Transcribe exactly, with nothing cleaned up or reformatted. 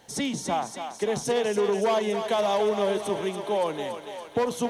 Sisa, crecer el Uruguay en cada uno de sus rincones. Por su